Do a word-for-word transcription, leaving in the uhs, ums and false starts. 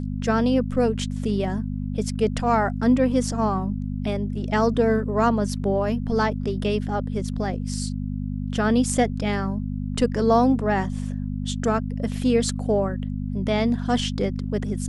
Johnny approached Thea, his guitar under his arm, and the elder Rama's boy politely gave up his place. Johnny sat down, took a long breath, struck a fierce chord, and then hushed it with his